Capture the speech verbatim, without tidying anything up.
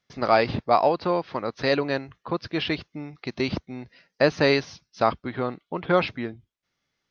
Reich war Autor von Erzählungen, Kurzgeschichten, Gedichten, Essays, Sachbüchern und Hörspielen.